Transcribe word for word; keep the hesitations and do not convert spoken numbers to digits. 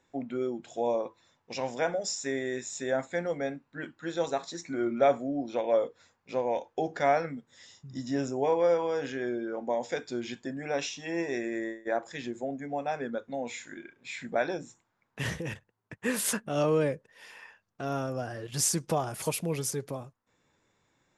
ou deux ou trois. Genre vraiment, c'est c'est un phénomène. Plu- plusieurs artistes le- l'avouent, genre, euh, genre au calme. Ils disent ouais ouais ouais, j'ai, bah, en fait j'étais nul à chier et après j'ai vendu mon âme et maintenant je suis je suis balèze. Ah ouais. Ah bah, je sais pas. Franchement, je sais pas.